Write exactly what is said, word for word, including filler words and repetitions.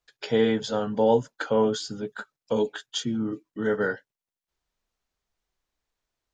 caves on both coasts of the Okhchu River.